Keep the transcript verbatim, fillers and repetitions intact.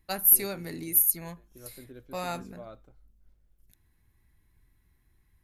Sì, L'azione è sì, sì. bellissimo. Ti fa sentire più Poi vabbè. soddisfatta.